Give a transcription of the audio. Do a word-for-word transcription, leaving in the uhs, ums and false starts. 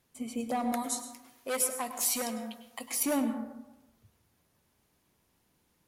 necesitamos es acción, acción.